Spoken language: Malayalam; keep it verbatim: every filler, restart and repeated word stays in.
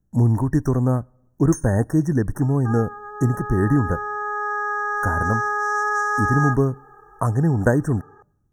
മുൻകൂട്ടി തുറന്ന ഒരു പാക്കേജ് ലഭിക്കുമോ എന്ന് എനിക്ക് പേടിയുണ്ട്. കാരണം ഇതിനു മുമ്പ് അങ്ങനെ ഉണ്ടായിട്ടുണ്ട്.